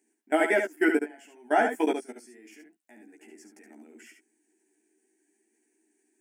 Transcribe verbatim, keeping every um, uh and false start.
Now, I guess if you're the National Rifle Association, and in the case of Dan Aloche,